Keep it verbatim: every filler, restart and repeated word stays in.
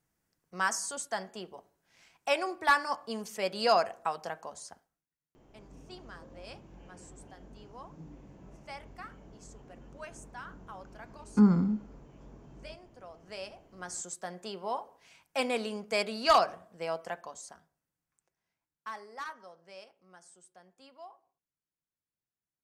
más sustantivo, en un plano inferior a otra cosa. Encima de, más sustantivo, cerca y superpuesta a otra cosa. Mm. Dentro de, más sustantivo, en el interior de otra cosa. Al lado de, más sustantivo,